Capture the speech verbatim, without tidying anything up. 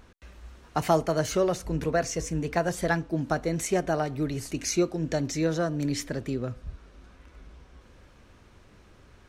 A falta d'això, les controvèrsies indicades seran competència de la jurisdicció contenciosa administrativa.